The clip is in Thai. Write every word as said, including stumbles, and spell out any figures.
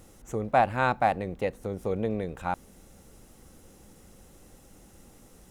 ศูนย์ แปด ห้า แปด หนึ่ง เจ็ด ศูนย์ ศูนย์ หนึ่ง หนึ่งครับ